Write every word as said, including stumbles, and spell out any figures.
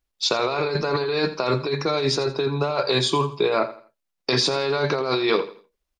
Sagarretan ere tarteka izaten da ezurtea, esaerak hala dio.